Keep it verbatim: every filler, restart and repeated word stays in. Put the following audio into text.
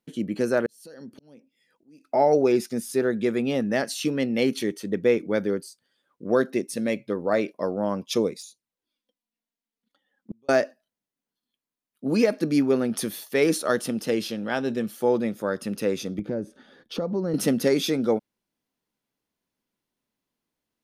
tricky because at a certain point, we always consider giving in. That's human nature to debate whether it's worth it to make the right or wrong choice. But we have to be willing to face our temptation rather than folding for our temptation, because trouble and temptation go